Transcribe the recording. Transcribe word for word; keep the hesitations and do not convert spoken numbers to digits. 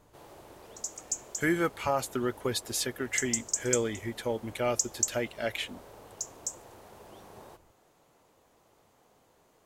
Hoover passed the request to Secretary Hurley, who told MacArthur to take action.